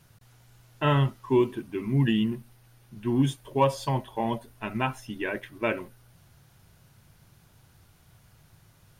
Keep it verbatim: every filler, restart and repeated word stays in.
un côte de Moulines, douze, trois cent trente à Marcillac-Vallon